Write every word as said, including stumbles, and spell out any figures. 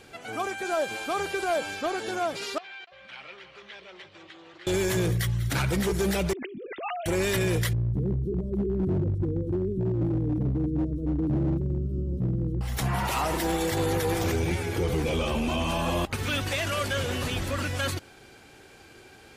நடுங்குது நடு விடலாமா பேரோடு நீ கொடுத்த